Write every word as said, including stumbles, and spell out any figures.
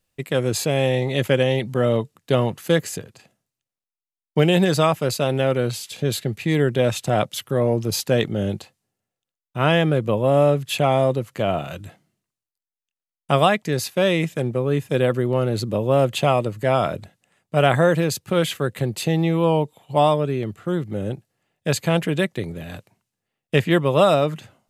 Think of a saying, if it ain't broke, don't fix it. When in his office, I noticed his computer desktop scrolled the statement, I am a beloved child of God. I liked his faith and belief that everyone is a beloved child of God, but I heard his push for continual quality improvement as contradicting that. If you're beloved,